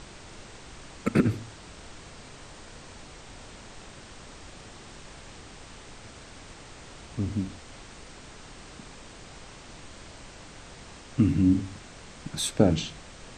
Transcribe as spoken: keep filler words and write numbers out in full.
Hı hı. Hı hı. Süper.